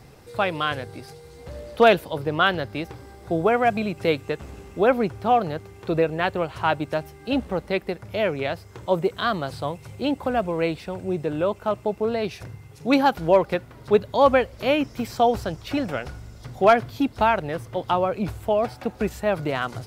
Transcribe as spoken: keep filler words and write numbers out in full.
five manatees. twelve of the manatees who were rehabilitated were returned to their natural habitats in protected areas of the Amazon in collaboration with the local population. We have worked with over eighty thousand children who are key partners of our efforts to preserve the Amazon.